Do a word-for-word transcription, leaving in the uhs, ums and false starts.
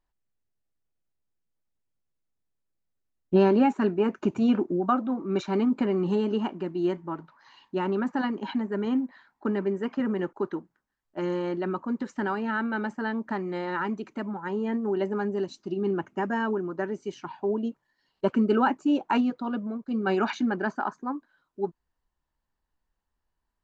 هي ليها سلبيات كتير، وبرضو مش هننكر ان هي ليها ايجابيات برضو. يعني مثلا احنا زمان كنا بنذاكر من الكتب. آه لما كنت في ثانوية عامة مثلا كان عندي كتاب معين ولازم انزل اشتريه من المكتبة والمدرس يشرحه لي. لكن دلوقتي اي طالب ممكن ما يروحش المدرسة اصلا.